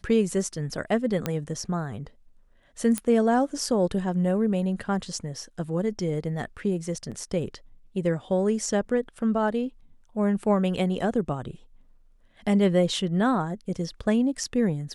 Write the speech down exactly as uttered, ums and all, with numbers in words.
pre-existence are evidently of this mind, since they allow the soul to have no remaining consciousness of what it did in that pre-existent state, either wholly separate from body or informing any other body. And if they should not, it is plain experience